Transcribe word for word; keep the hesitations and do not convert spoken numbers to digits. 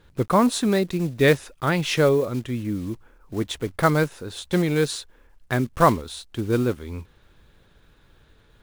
The consummating death I show unto you, which becometh a stimulus and promise to the living.